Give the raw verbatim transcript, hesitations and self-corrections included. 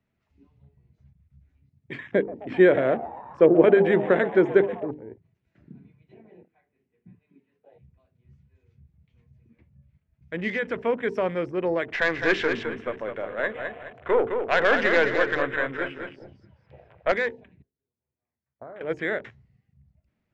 Yeah. So what did you practice differently? And you get to focus on those little like transitions and stuff like that, right? Cool. Cool. I heard you guys working on transitions. Okay. All right, let's hear it.